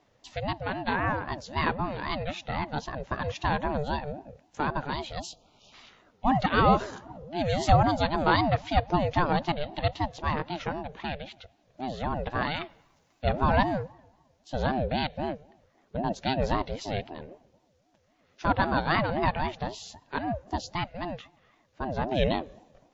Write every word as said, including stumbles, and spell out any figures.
Findet man da als Werbung eingestellt, was an Veranstaltungen so im Fahrbereich ist. Und auch die Vision unserer Gemeinde, vier Punkte, heute die dritte, zwei hatte ich schon gepredigt. Vision drei, wir wollen zusammen beten und uns gegenseitig segnen. Schaut da mal rein und hört euch das an, das Statement von Sabine.